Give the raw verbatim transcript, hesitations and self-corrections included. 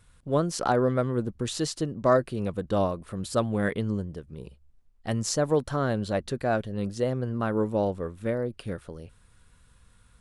Once I remember the persistent barking of a dog from somewhere inland of me, and several times I took out and examined my revolver very carefully.